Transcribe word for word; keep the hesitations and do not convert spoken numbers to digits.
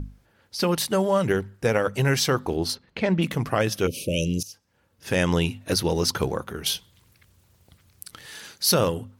So it's no wonder that our inner circles can be comprised of friends, family, as well as coworkers. So